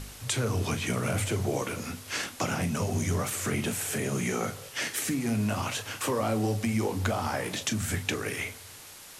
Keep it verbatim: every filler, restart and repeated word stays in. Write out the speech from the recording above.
Tell what you're after, Warden, but I know you're afraid of failure. Fear not, for I will be your guide to victory.